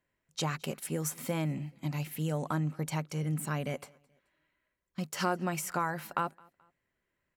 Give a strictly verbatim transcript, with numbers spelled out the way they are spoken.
Jacket feels thin, and I feel unprotected inside it. I tug my scarf up.